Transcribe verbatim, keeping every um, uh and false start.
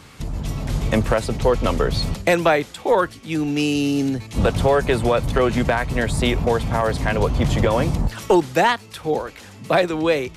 Impressive torque numbers. And by torque, you mean? The torque is what throws you back in your seat. Horsepower is kind of what keeps you going. Oh, that torque. By the way,